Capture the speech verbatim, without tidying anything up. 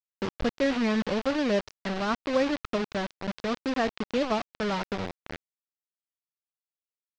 put their hands over her lips, and laughed away her protest until she had to give up for laughing.